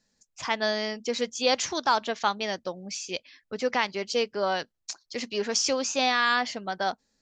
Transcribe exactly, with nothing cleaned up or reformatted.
才能就是接触到这方面的东西。我就感觉这个就是比如说修仙啊什么的，